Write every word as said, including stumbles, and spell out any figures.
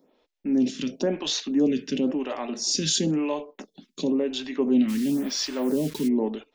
Nel frattempo studiò letteratura al Cecil Lott College di Copenaghen e si laureò con lode.